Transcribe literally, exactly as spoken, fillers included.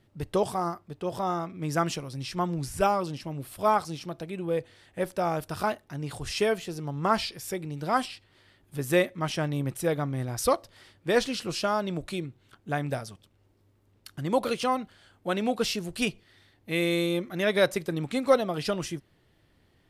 בתוך, ה, בתוך המיזם שלו. זה נשמע מוזר, זה נשמע מופרך, זה נשמע, תגידו, איפה אתה, איפה אתה חי? אני חושב שזה ממש הישג נדרש, וזה מה שאני מציע גם לעשות. ויש לי שלושה נימוקים לעמדה הזאת. הנימוק הראשון הוא הנימוק השיווקי. אני רגע אציג את הנימוקים קודם. הראשון הוא שיווקי.